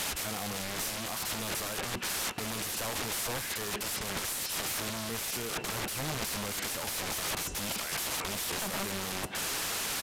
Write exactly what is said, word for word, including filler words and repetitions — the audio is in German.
keine Ahnung, achthundert Seiten, wo man sich da auch nicht vorstellt, dass man das verfilmen möchte. Und Dune zum Beispiel ist auch so, das ist die einfach nicht so, wenn man